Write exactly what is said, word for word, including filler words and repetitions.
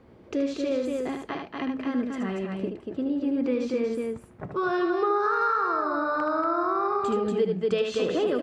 Dishes. I, I, I'm kind of tired. Can, can you do the dishes? But Mom! Do the, the dishes. Okay,